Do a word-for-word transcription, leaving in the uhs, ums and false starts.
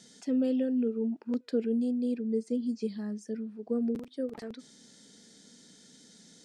Watermelon ni urubuto runini rumeze nk'igihaza, ruvugwa mu buryo butandukanye.